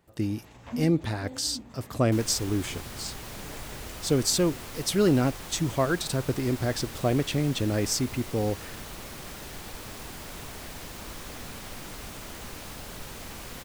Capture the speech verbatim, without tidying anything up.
the impacts of climate solutions. So it's so it's really not too hard to talk about the impacts of climate change, and I see people